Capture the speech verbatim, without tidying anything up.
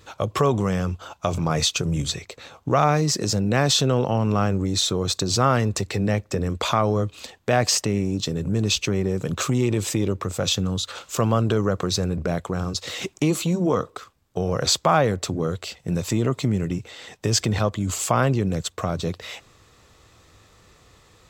a program of Maestro Music. Rise is a national online resource designed to connect and empower backstage and administrative and creative theater professionals from underrepresented backgrounds. If you work or aspire to work in the theater community, this can help you find your next project